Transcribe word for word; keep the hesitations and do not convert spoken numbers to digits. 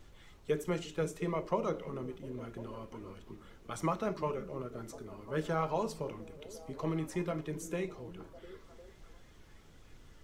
Jetzt möchte ich das Thema Product Owner mit Ihnen mal genauer beleuchten. Was macht ein Product Owner ganz genau? Welche Herausforderungen gibt es? Wie kommuniziert er mit den Stakeholdern?